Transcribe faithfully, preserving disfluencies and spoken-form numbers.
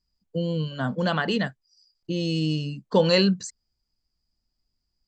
una, una marina. Y con él